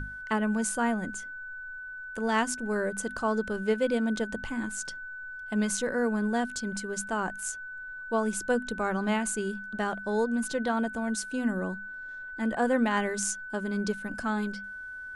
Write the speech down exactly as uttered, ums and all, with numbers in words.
Adam was silent. The last words had called up a vivid image of the past, and Mister Irwin left him to his thoughts, while he spoke to Bartle Massey about old Mister Donnithorne's funeral and other matters of an indifferent kind.